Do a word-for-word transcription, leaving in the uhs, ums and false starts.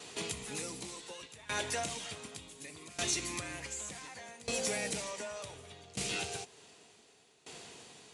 누구보다도 내 마지막 사랑이 되도록